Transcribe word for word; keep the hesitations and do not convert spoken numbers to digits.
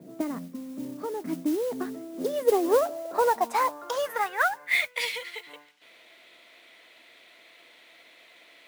たら、ほのかっていい、あ、いいずらよ。ほのかちゃん、いいずらよ。